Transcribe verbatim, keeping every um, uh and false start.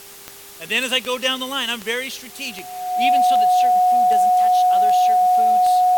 And then as I go down the line, I'm very strategic, even so that certain food doesn't touch other certain foods.